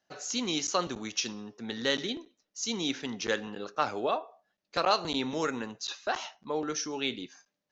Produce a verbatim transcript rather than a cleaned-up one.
sin yisandwičen n tmellalin, sin yifenǧalen n lqahwa, kraḍ n yimuren n tteffaḥ, ma ulac aɣilif.